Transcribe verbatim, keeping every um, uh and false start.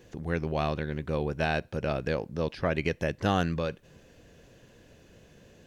where the Wild are going to go with that, but uh, they'll they'll try to get that done. But